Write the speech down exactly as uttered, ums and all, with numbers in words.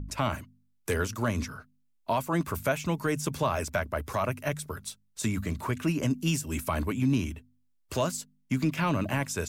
time, there's Grainger, offering professional-grade supplies backed by product experts so you can quickly and easily find what you need. Plus, you can count on access